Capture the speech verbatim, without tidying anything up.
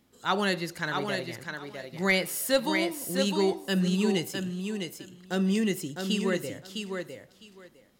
I want to just kind of read that again. Kind of read that again. Grant civil, Grant civil legal, legal immunity. Immunity. Immunity. Immunity. Keyword there. Keyword there. Keyword there.